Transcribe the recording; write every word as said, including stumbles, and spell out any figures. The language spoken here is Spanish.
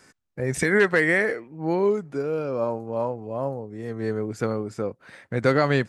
En serio le pegué. Puta, vamos, vamos, vamos. Bien, bien, me gustó, me gustó. Me toca a mí.